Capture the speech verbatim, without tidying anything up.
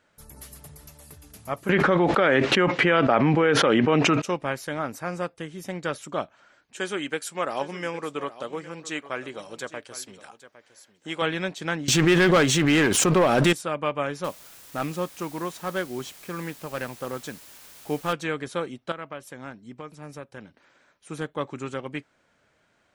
아프리카 국가 에티오피아 남부에서 이번 주 초 발생한 산사태 희생자 수가 최소 이백이십구 명으로 늘었다고 현지 관리가 어제 밝혔습니다. 이 관리는 지난 이십일일과 이십이일 수도 아디스아바바에서 남서쪽으로 사백오십 킬로미터가량 떨어진 고파 지역에서 잇따라 발생한 이번 산사태는 수색과 구조 작업이